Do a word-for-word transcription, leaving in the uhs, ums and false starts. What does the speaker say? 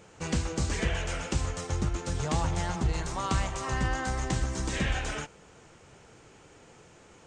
Your hand in my hand.